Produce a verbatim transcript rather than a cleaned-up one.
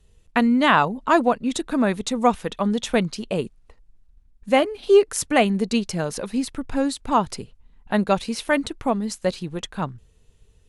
And now I want you to come over to Rufford on the twenty-eighth. Then he explained the details of his proposed party and got his friend to promise that he would come.